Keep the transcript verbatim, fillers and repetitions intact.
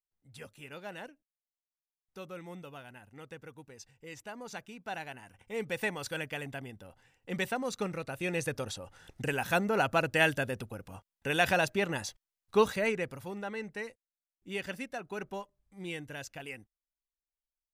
¿Yo quiero ganar? Todo el mundo va a ganar, no te preocupes. Estamos aquí para ganar. Empecemos con el calentamiento. Empezamos con rotaciones de torso, relajando la parte alta de tu cuerpo. Relaja las piernas, coge aire profundamente y ejercita el cuerpo mientras calienta.